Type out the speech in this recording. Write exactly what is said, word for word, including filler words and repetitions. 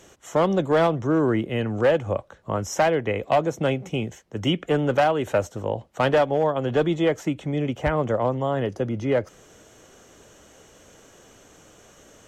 From the Ground Brewery in Red Hook on Saturday, August nineteenth, the Deep in the Valley Festival. Find out more on the W G X C community calendar online at W G X.